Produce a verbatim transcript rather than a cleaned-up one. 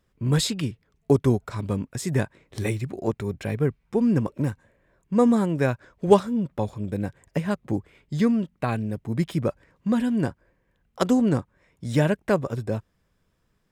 ꯃꯁꯤꯒꯤ ꯑꯣꯇꯣ ꯈꯥꯝꯕꯝ ꯑꯁꯤꯗ ꯂꯩꯔꯤꯕ ꯑꯣꯇꯣ ꯗ꯭ꯔꯥꯏꯚꯔ ꯄꯨꯝꯅꯃꯛꯅ ꯃꯃꯥꯡꯗ ꯋꯥꯍꯪ-ꯄꯥꯎꯍꯪꯗꯅ ꯑꯩꯍꯥꯛꯄꯨ ꯌꯨꯝ ꯇꯥꯟꯅ ꯄꯨꯕꯤꯈꯤꯕ ꯃꯔꯝꯅ ꯑꯗꯣꯝꯅ ꯌꯥꯔꯛꯇꯕ ꯑꯗꯨꯗ